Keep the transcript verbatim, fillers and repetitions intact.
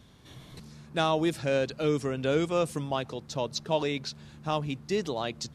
Now, we've heard over and over from Michael Todd's colleagues how he did like to